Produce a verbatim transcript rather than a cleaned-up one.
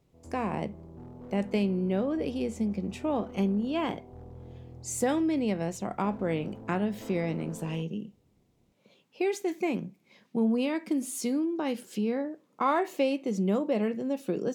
God, that they know that He is in control, and yet so many of us are operating out of fear and anxiety. Here's the thing. When we are consumed by fear, our faith is no better than the fruitless